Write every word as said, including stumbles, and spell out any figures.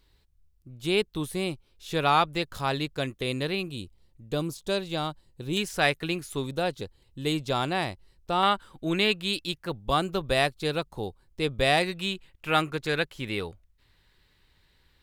जे तुसें शराब दे खाल्ली कंटेनरें गी डंपस्टर जां रीसाइक्लिंग सुविधा च लेई जाना ऐ, तां उ'नें गी इक बंद बैग च रक्खो ते बैग गी ट्रंक च रक्खी देओ।